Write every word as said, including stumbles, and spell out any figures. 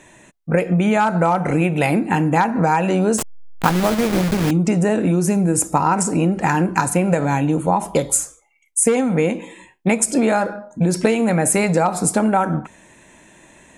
br.readline, and that value is converted into integer using this parse int and assign the value of x. Same way, next we are displaying the message of system dot